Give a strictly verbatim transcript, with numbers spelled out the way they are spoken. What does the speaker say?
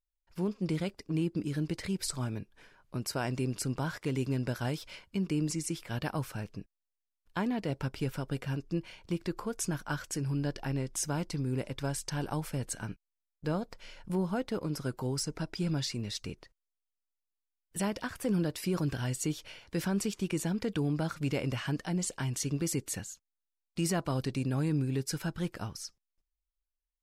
wohnten direkt neben ihren Betriebsräumen, und zwar in dem zum Bach gelegenen Bereich, in dem sie sich gerade aufhalten. Einer der Papierfabrikanten legte kurz nach achtzehnhundert eine zweite Mühle etwas talaufwärts an, dort, wo heute unsere große Papiermaschine steht. Seit achtzehnhundertvierunddreißig befand sich die gesamte Dombach wieder in der Hand eines einzigen Besitzers. Dieser baute die neue Mühle zur Fabrik aus.